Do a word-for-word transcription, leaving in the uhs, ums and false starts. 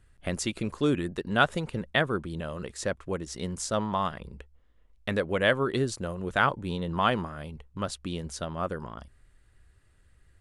Hence he concluded that nothing can ever be known except what is in some mind, and that whatever is known without being in my mind must be in some other mind.